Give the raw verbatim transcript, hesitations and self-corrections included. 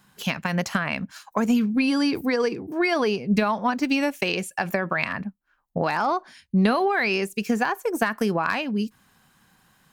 can't find the time, or they really, really, really don't want to be the face of their brand. Well, no worries, because that's exactly why we